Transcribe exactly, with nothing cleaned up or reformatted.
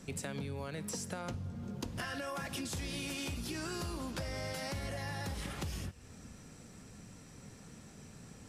Anytime you want it to stop, I know I can treat you better.